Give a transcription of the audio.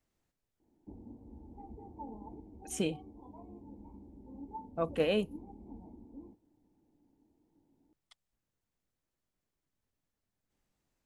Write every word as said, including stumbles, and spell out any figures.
Sí, ok.